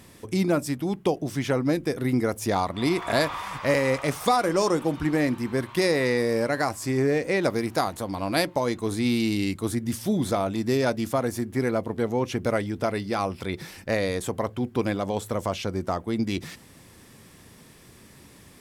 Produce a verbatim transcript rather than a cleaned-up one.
Innanzitutto ufficialmente ringraziarli eh, e, e fare loro i complimenti, perché ragazzi è, è la verità, insomma non è poi così, così diffusa l'idea di fare sentire la propria voce per aiutare gli altri, eh, soprattutto nella vostra fascia d'età, quindi